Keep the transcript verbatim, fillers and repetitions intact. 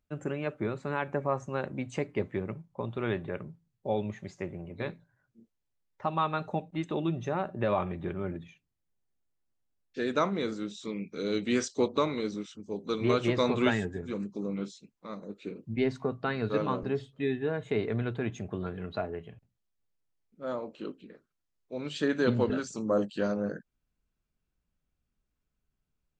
tırın yapıyor. Sonra her defasında bir check yapıyorum. Kontrol ediyorum. Olmuş mu istediğim gibi. Tamamen complete olunca devam ediyorum. Öyle düşün. Şeyden mi yazıyorsun? E, V S Code'dan mı yazıyorsun kodlarını? Daha çok Android Studio mu kullanıyorsun? Ha, okay. V S Code'dan yazıyorum. Güzel, Android Studio'da şey, emülatör için kullanıyorum sadece. Ha, okey okey. Onu şey de yapabilirsin belki yani.